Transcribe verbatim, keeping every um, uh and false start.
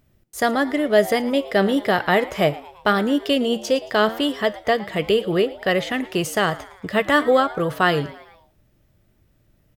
समग्र वज़न में कमी का अर्थ है पानी के नीचे काफी हद तक घटे हुए कर्षण के साथ घटा हुआ प्रोफ़ाइल।